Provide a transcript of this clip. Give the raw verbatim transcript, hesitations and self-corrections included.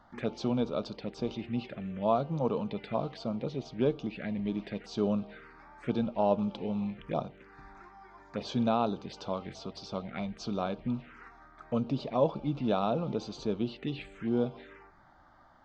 Meditation jetzt also tatsächlich nicht am Morgen oder unter Tag, sondern das ist wirklich eine Meditation für den Abend, um ja, das Finale des Tages sozusagen einzuleiten und dich auch ideal, und das ist sehr wichtig, für